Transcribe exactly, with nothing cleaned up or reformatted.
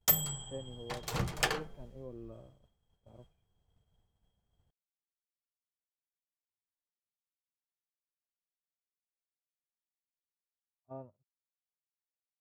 تاني هو كان ايه ولا متعرفش؟ اه